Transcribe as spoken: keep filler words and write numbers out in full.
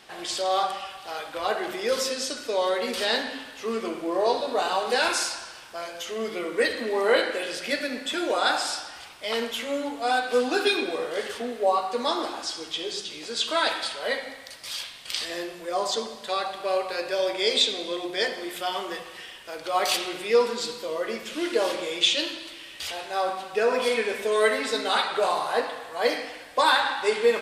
We saw uh, God reveals his authority then through the world around us, uh, through the written word that is given to us, and through uh, the living word who walked among us, which is Jesus Christ, right? And we also talked about uh, delegation a little bit. We found that uh, God can reveal his authority through delegation. Uh, now, delegated authorities are not God, right? But they've been